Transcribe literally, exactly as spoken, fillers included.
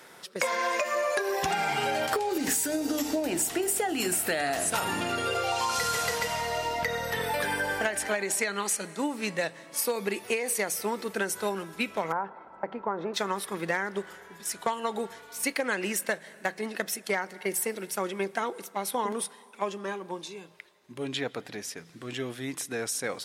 Conversando com especialista. Saúde. Para esclarecer a nossa dúvida sobre esse assunto, o transtorno bipolar, aqui com a gente é o nosso convidado, o psicólogo, psicanalista da Clínica Psiquiátrica e Centro de Saúde Mental, Espaço Onlus, Cláudio Melo. Bom dia. Bom dia, Patrícia. Bom dia, ouvintes da Excelsior.